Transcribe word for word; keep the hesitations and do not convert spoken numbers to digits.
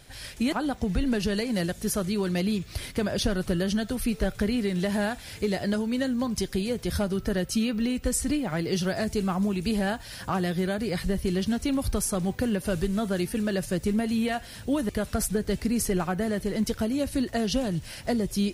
يتعلق بالمجالين الاقتصادي والمالي. كما أشارت اللجنة في تقرير لها إلى أنه من المنطقي اتخاذ تراتيب لتسريع الإجراءات المعمول بها على غرار إحداث اللجنة المختصة مكلفة بالنظر في الملفات المالية، وذلك قصد تكريس العدالة الانتقالية في الآجال التي